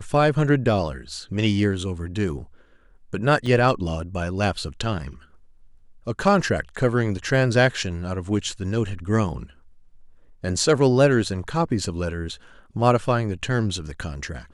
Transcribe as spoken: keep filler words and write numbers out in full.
five hundred dollars, many years overdue, but not yet outlawed by lapse of time. A contract covering the transaction out of which the note had grown, and several letters and copies of letters modifying the terms of the contract.